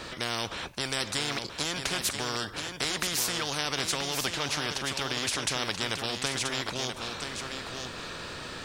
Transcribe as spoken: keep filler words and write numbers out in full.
now in that game in Pittsburgh. A B C will have it. It's all over the country at three thirty Eastern Time. Again, if all things are equal,